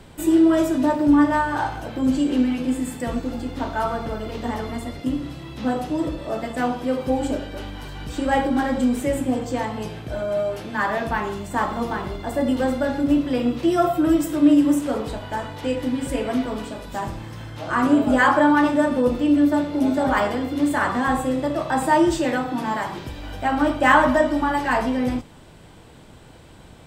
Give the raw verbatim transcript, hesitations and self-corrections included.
सीमुळे सुद्धा तुम्हाला तुमची इम्युनिटी सिस्टम, तुमची थकावट वगैरे घालवण्यासाठी भरपूर त्याचा उपयोग होऊ शकतो। शिवाय तुम्हाला ज्यूसेस घ्यायचे आहेत, नारळ पाणी, साधं पाणी, असं दिवसभर तुम्ही प्लेंटी ऑफ फ्लुइड्स तुम्ही यूज करू शकता, ते तुम्ही सेवन करू शकता। आणि याप्रमाणे जर दोन तीन दिवसात तुमचा व्हायरल फ्लू साधा असेल तर तो असाही शेड ऑफ होणार आहे, त्यामुळे त्याबद्दल तुम्हाला काळजी करण्याची